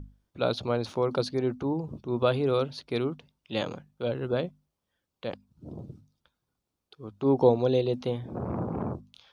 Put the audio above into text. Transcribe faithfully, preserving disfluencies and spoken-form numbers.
Plus minus four का square root two, to बाहर और square root eleven divided by ten. तो two common ले लेते हैं,